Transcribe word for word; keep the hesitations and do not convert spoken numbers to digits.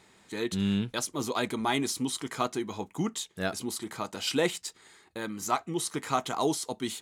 Mhm. Erstmal so allgemein, ist Muskelkater überhaupt gut? Ja. Ist Muskelkater schlecht? Ähm, sagt Muskelkater aus, ob ich